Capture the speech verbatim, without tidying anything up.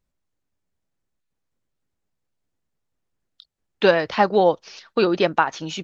对，太过会有一点把情绪